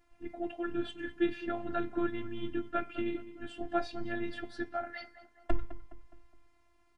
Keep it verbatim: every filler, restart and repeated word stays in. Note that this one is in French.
Les contrôles de stupéfiants, d'alcoolémie, de papier ne sont pas signalés sur ces pages.